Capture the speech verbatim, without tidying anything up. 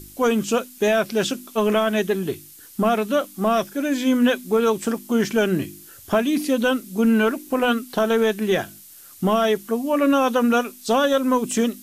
boyunca bätleşik ıglan edildi. Marada maske rejimine gözegçilik güýçlerini polisiýadan günnölik bilen talep edilýär. Maýyply bolan adamlar zaýalmak üçin